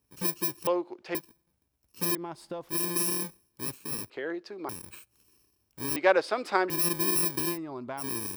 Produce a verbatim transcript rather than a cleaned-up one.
take my stuff, carry it to my. You got to sometimes Daniel and Babylon.